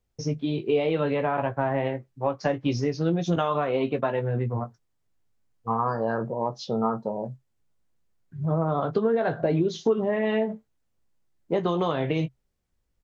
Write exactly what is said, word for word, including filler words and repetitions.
जैसे कि एआई वगैरह रखा है, बहुत सारी चीजें सुन भी सुना होगा एआई के बारे में भी बहुत। हाँ यार, बहुत सुना तो है। हाँ, तुम्हें क्या लगता है यूजफुल है या दोनों है?